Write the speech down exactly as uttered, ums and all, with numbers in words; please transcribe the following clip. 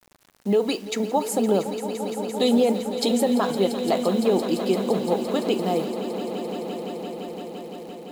nếu bị Trung Quốc xâm lược. Tuy nhiên, chính dân mạng Việt lại có nhiều ý kiến ủng hộ quyết định này.